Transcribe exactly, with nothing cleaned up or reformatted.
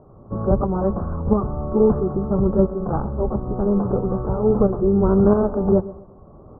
Ya kemarin waktu syuting Samudra Cinta, so pasti kalian juga udah tahu bagaimana kegiatan